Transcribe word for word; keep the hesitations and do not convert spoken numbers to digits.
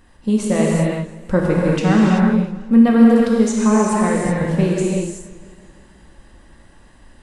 He said, perfectly charming, but never lifted his paws higher than her face.